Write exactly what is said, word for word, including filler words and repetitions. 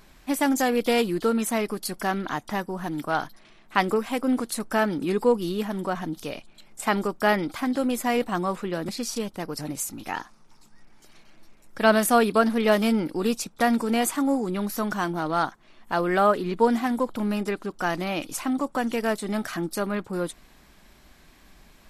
해상자위대 유도미사일 구축함 아타고함과 한국 해군 구축함 율곡이이함과 함께 삼국 간 탄도미사일 방어 훈련을 실시했다고 전했습니다. 그러면서 이번 훈련은 우리 집단군의 상호 운용성 강화와 아울러 일본, 한국 동맹들국 간의 삼국 관계가 주는 강점을 보여주